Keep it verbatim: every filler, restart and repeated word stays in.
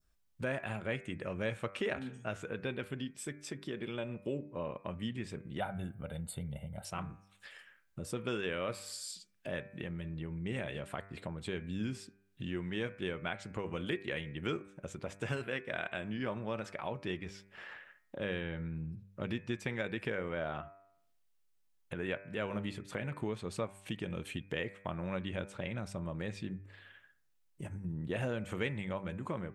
hvad er rigtigt, og hvad er forkert? Altså, den der, fordi så, så giver det en eller anden ro og, og hvile, så jeg ved, hvordan tingene hænger sammen. Og så ved jeg også, at jamen, jo mere jeg faktisk kommer til at vide, jo mere bliver jeg opmærksom på, hvor lidt jeg egentlig ved. Altså, der stadigvæk er, er nye områder, der skal afdækkes. Øhm, og det, det tænker jeg, det kan jo være... Eller jeg, jeg underviser på trænerkurs, og så fik jeg noget feedback fra nogle af de her trænere, som var med og sige, jamen, jeg havde en forventning om, at nu kommer jeg